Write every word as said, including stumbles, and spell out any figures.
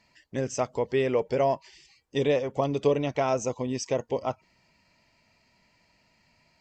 nel sacco a pelo, però il re- quando torni a casa con gli scarponi